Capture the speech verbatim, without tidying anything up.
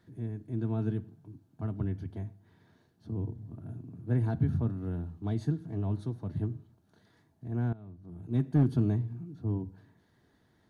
இந்த மாதிரி படம் பண்ணிகிட்ருக்கேன். So very happy for my self and also for him. ஏன்னா நேற்று சொன்னேன், ஸோ